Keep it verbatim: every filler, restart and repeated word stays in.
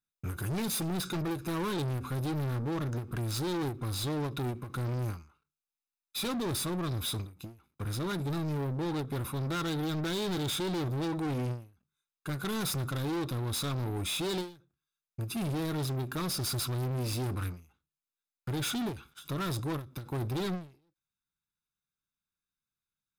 Наконец мы скомплектовали необходимый набор для призыва и по золоту, и по камням. Все было собрано в сундуки. Призывать гномьего бога Перфундара и Гвендаина решили в Дволгуине, как раз на краю того самого ущелья, где я и развлекался со своими зебрами. Решили, что раз город такой древний,